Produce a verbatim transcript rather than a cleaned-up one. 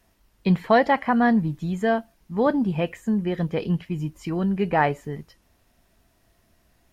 In Folterkammern wie dieser wurden die Hexen während der Inquisition gegeißelt.